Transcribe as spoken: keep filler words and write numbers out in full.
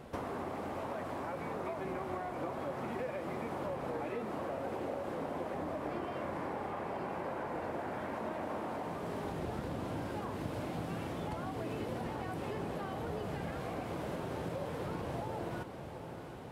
Like, how do you even know where I'm going? Yeah, you didn't know where I didn't know.